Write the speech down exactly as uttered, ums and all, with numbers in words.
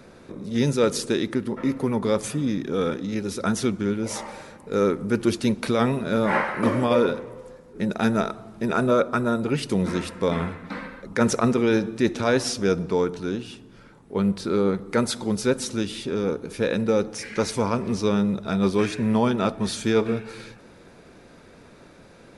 Jenseits der Ikonographie äh, jedes Einzelbildes äh, wird durch den Klang äh, nochmal in einer, in einer anderen Richtung sichtbar. Ganz andere Details werden deutlich und äh, ganz grundsätzlich äh, verändert das Vorhandensein einer solchen neuen Atmosphäre